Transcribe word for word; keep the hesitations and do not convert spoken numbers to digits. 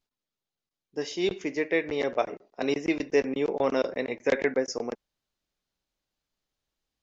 The sheep fidgeted near by, uneasy with their new owner and excited by so much.